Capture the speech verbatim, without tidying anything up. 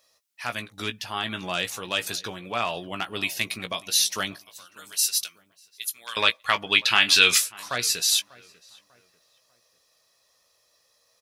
having a good time in life or life is going well, we're not really thinking about the strength of our nervous system. It's more like probably times of crisis.